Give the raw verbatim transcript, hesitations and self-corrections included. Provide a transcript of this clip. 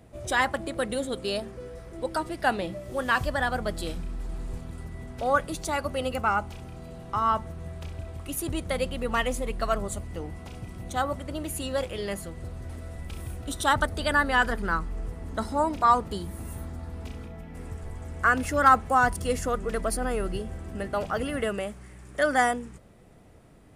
चाय पत्ती प्रोड्यूस होती है वो काफ़ी कम है, वो ना के बराबर बची है। और इस चाय को पीने के बाद आप किसी भी तरह की बीमारी से रिकवर हो सकते हो, चाहे वो कितनी भी सीवियर इलनेस हो। इस चाय पत्ती का नाम याद रखना, द होंग पाओ टी। आई एम श्योर आपको आज की शॉर्ट वीडियो पसंद आई होगी। मिलता हूँ अगली वीडियो में। Till then.